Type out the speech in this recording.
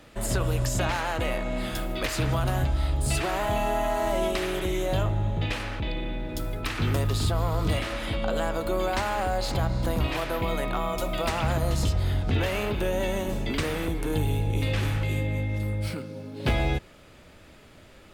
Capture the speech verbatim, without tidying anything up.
It's so exciting, makes you wanna sway to you. Maybe someday I'll have a garage, stop thinking wonder willing all the bars. Maybe, maybe